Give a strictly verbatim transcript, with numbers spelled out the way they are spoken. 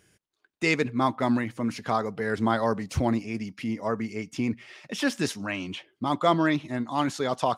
David Montgomery from the Chicago Bears, my R B twenty A D P, R B eighteen. It's just this range. Montgomery, and honestly, I'll talk